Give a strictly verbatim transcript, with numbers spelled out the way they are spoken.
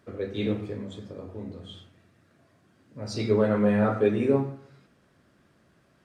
los retiros que hemos estado juntos. Así que bueno, me ha pedido